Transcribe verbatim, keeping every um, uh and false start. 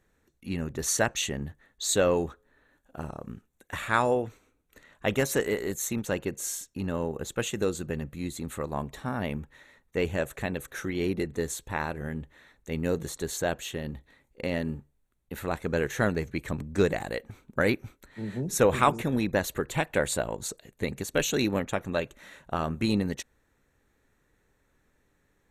you know, deception. So um, how, I guess it, it seems like it's, you know, especially those who've been abusing for a long time, they have kind of created this pattern. They know this deception, and for lack of a better term, they've become good at it, right? Mm-hmm. So how can we best protect ourselves, I think, especially when we're talking like um, being in the